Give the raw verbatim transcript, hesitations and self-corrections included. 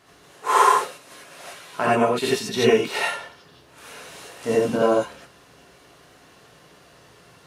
I know it's just a Jake. And, uh,